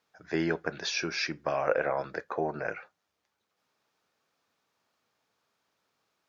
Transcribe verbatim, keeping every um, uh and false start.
They opened a sushi bar around the corner.